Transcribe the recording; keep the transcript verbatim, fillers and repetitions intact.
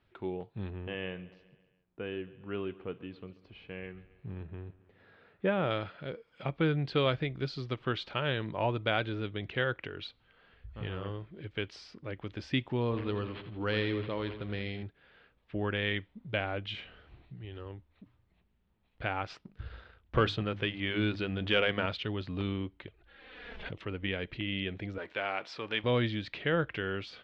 cool. Mm-hmm. And they really put these ones to shame. Mm-hmm. Yeah, uh, up until I think this is the first time, all the badges have been characters. You uh-huh. know, if it's like with the sequels, there was Rey was always the main four-day badge, you know, pass person that they used, and the Jedi Master was Luke for the V I P and things like that. So they've always used characters,